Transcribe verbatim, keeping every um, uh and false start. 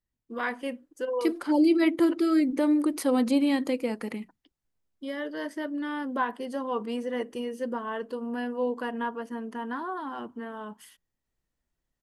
बाकी तो जब खाली बैठो तो एकदम कुछ समझ ही नहीं आता क्या करें। यार, तो ऐसे अपना बाकी जो हॉबीज रहती है, जैसे बाहर तुम्हें वो करना पसंद था ना, अपना